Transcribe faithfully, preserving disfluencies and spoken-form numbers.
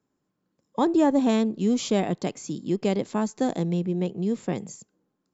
on the other hand you share a taxi you get it faster and maybe make new friends